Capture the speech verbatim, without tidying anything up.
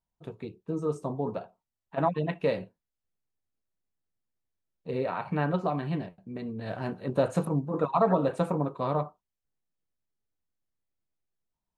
تركيا، تنزل اسطنبول بقى. هنقعد هناك كام؟ إيه، احنا هنطلع من هنا من هن... انت هتسافر من برج العرب ولا هتسافر من القاهره؟